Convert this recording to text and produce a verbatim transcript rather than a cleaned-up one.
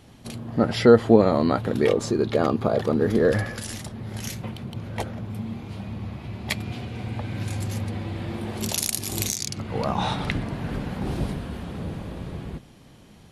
I'm not sure if, well, I'm not going to be able to see the downpipe under here. Well.